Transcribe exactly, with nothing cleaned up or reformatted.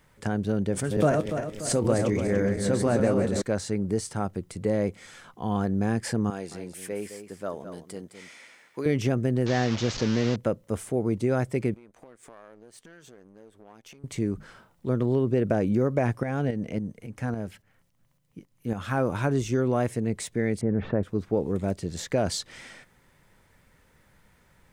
time zone difference, but so glad you're here, and so glad that we're discussing this topic today on maximizing faith development. And we're going to jump into that in just a minute, but before we do, I think it'd be important for our listeners and those watching to learn a little bit about your background and, and, and kind of, you know, how, how does your life and experience intersect with what we're about to discuss?